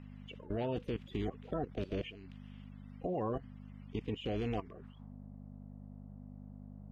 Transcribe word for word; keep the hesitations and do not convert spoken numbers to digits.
relative to your current position, or you can show the numbers.